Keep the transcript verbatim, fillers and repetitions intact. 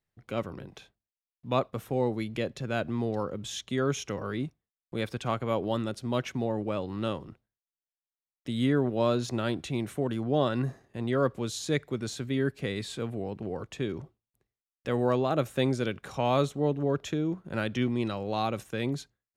government. But before we get to that more obscure story, we have to talk about one that's much more well-known. The year was nineteen forty-one, and Europe was sick with a severe case of World War Two. There were a lot of things that had caused World War Two, and I do mean a lot of things,